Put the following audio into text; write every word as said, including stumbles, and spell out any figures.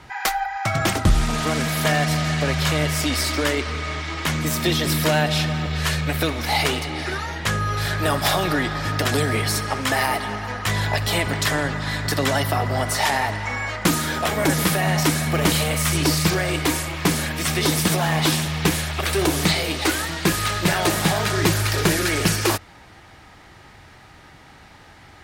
Running fast, but I can't see straight. These visions flash, and I'm filled with hate. Now I'm hungry, delirious, I'm mad. I can't return to the life I once had. I'm running fast, but I can't see straight. These visions flash, I'm filled with hate. Now I'm hungry, delirious.